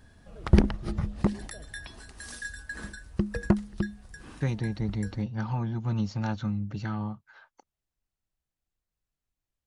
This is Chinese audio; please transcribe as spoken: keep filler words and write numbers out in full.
对对对对对，然后如果你是那种比较